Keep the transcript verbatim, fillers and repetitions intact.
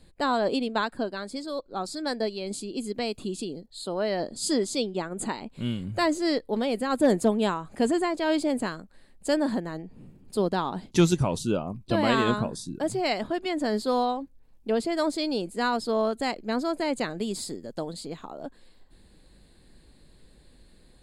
到了一零八课纲，其实老师们的研习一直被提醒所谓的适性扬才，嗯，但是我们也知道这很重要，可是在教育现场真的很难做到、欸、就是考试啊，讲白一点就考试、啊、而且会变成说有些东西你知道说在比方说在讲历史的东西好了，